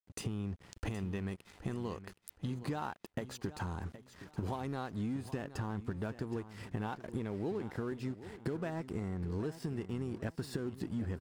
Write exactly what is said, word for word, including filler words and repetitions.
nineteen pandemic. And look, you've got extra time. Why not use that time productively? And I, you know, we'll encourage you, go back and listen to any episodes that you have